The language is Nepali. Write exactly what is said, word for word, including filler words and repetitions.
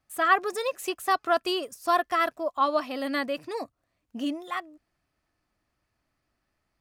सार्वजनिक शिक्षाप्रति सरकारको अवहेलना देख्नु घिनलाग्दो छ।